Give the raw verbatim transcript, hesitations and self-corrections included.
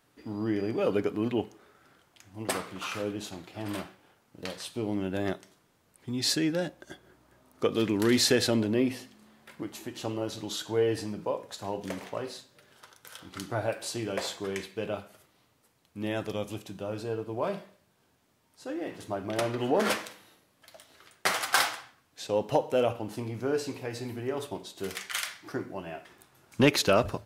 really well. They've got the little, I wonder if I can show this on camera without spilling it out. Can you see that? Got the little recess underneath which fits on those little squares in the box to hold them in place. You can perhaps see those squares better now that I've lifted those out of the way. So yeah, just made my own little one. So I'll pop that up on Thingiverse in case anybody else wants to print one out. Next up,